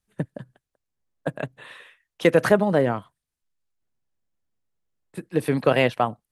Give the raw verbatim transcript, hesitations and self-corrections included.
qui était très bon d'ailleurs. Le film coréen, je parle.